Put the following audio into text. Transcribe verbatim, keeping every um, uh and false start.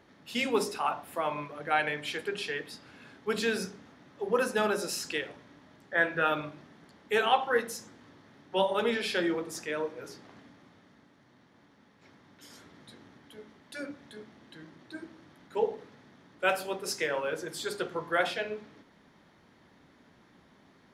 He was taught from a guy named Shifted Shapes, which is what is known as a scale. And um, it operates, well, let me just show you what the scale is. Cool. That's what the scale is. It's just a progression